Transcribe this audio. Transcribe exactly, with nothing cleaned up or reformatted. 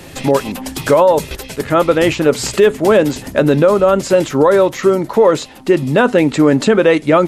Morton. Golf. The combination of stiff winds and the no-nonsense Royal Troon course did nothing to intimidate young